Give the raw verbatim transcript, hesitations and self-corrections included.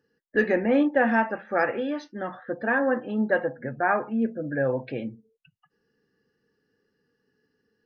De gemeente hat der foarearst noch fertrouwen yn dat it gebou iepen bliuwe kin.